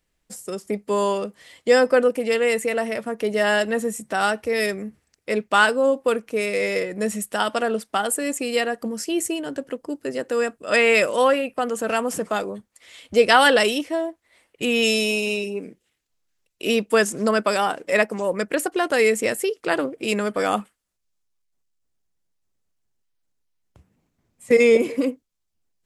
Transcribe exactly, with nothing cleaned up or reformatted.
Estos, tipo, yo me acuerdo que yo le decía a la jefa que ya necesitaba que el pago porque necesitaba para los pases y ella era como, sí, sí, no te preocupes, ya te voy a... eh, hoy cuando cerramos te pago. Llegaba la hija y, y pues no me pagaba. Era como, ¿me presta plata? Y decía, sí, claro, y no me pagaba. Sí.